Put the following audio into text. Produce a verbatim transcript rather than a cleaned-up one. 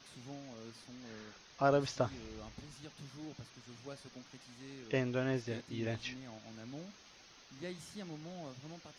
souvent euh, sont euh, Arabistan. Aussi, euh, un plaisir toujours parce que je vois se concrétiser euh, Endonezya, iğrenç. En, en amont. Il y a ici un moment euh, vraiment particulier.